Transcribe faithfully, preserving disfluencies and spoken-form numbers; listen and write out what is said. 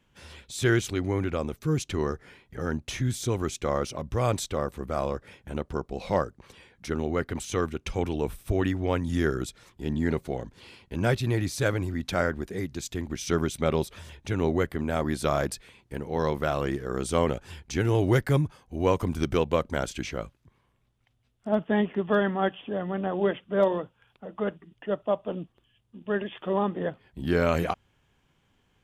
Seriously wounded on the first tour, he earned two Silver Stars, a Bronze Star for valor, and a Purple Heart. General Wickham served a total of forty-one years in uniform. In nineteen eighty-seven, he retired with eight Distinguished Service Medals. General Wickham now resides in Oro Valley, Arizona. General Wickham, welcome to the Bill Buckmaster Show. Uh, thank you very much. I want to wish Bill a good trip up in British Columbia. Yeah,